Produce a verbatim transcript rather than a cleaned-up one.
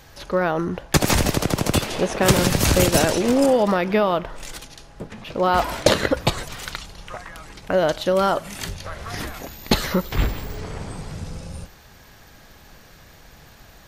ground. Just kind of say that. Oh my god. Chill out. uh, chill out.